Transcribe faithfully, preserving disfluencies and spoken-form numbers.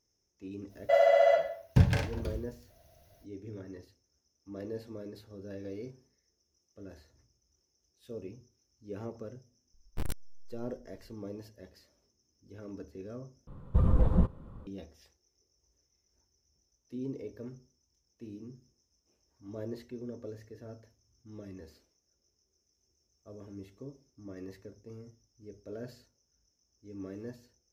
तीन एक्स, ये माइनस, ये भी माइनस, माइनस माइनस हो जाएगा ये प्लस, सॉरी यहाँ पर चार एक्स माइनस एक्स, यहाँ बचेगा एक्स, तीन एकम तीन, माइनस के गुना प्लस के साथ माइनस। अब हम इसको माइनस करते हैं, ये प्लस ये माइनस